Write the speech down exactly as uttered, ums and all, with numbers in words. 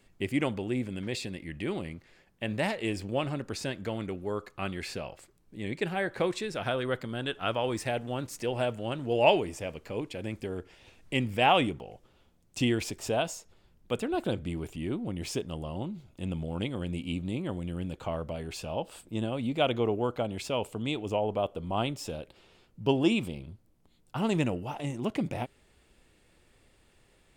if you don't believe in the mission that you're doing. And that is one hundred percent going to work on yourself. You know, you can hire coaches. I highly recommend it. I've always had one, still have one. We'll always have a coach. I think they're invaluable to your success, but they're not going to be with you when you're sitting alone in the morning or in the evening or when you're in the car by yourself. You know, you got to go to work on yourself. For me, it was all about the mindset, believing. I don't even know why. Looking back,